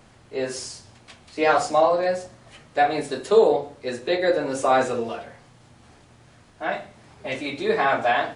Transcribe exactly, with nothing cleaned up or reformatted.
is, see how small it is? That means the tool is bigger than the size of the letter. Right? And if you do have that,